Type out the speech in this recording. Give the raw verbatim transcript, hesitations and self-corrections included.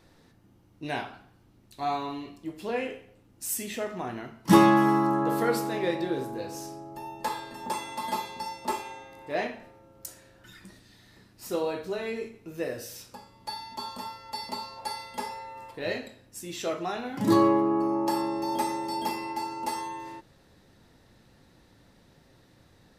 Now, um, you play C sharp minor. The first thing I do is this. Okay? So I play this. Okay? C sharp minor.